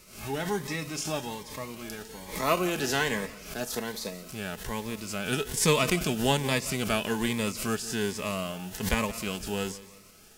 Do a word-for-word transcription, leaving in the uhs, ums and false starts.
Whoever did this level, it's probably their fault. Probably a designer. That's what I'm saying. Yeah, probably a designer. So I think the one nice thing about Arenas versus um, the Battlefields was